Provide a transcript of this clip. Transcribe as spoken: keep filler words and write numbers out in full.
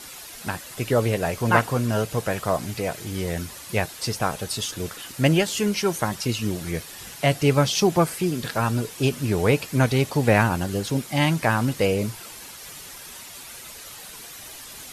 Nej, det gjorde vi heller ikke. Hun Nej. var kun med på balkongen der i, øh, ja, til start og til slut. Men jeg synes jo faktisk, Julie, at det var super fint rammet ind jo, ikke? Når det kunne være anderledes. Hun er en gammel dame.